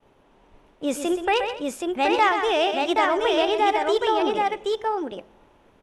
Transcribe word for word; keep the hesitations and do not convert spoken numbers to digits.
இது சிம்பிள், இது சிம்பிள். ரெண்டாவது இதை ரொம்ப எளிதாக எளிதாக தீர்க்கவும் முடியும்.